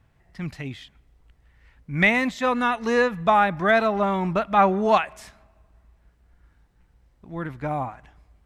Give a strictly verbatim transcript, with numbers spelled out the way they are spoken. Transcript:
temptation. Man shall not live by bread alone, but by what? The Word of God.